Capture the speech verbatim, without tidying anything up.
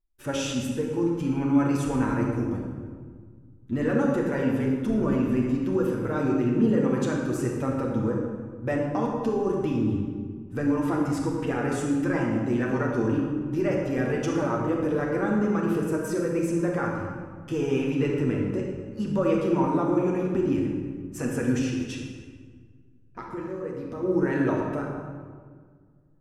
fasciste continuano a risuonare Cuba. Nella notte tra il ventuno e il ventidue febbraio del millenovecentosettantadue, ben otto ordigni vengono fatti scoppiare sui treni dei lavoratori diretti a Reggio Calabria per la grande manifestazione dei sindacati, che evidentemente i boia chi molla vogliono impedire, senza riuscirci. A quelle ore di paura e lotta,